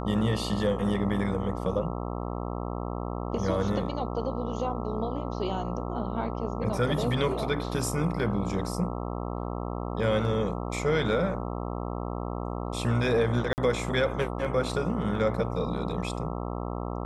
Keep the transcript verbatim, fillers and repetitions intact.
Yeni yaşayacağın yeri belirlemek falan. E sonuçta Yani bir noktada bulacağım, bulmalıyım so- yani değil mi? Herkes bir e, tabii noktada ki bir yapıyor. noktada kesinlikle bulacaksın. Yani şöyle, şimdi evlere başvuru yapmaya başladın mı? Mülakatla alıyor demiştin.